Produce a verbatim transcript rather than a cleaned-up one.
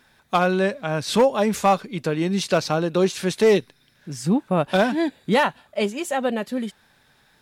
alle äh, so einfach Italienisch, dass alle Deutsch versteht. Super. Äh? Ja, es ist aber natürlich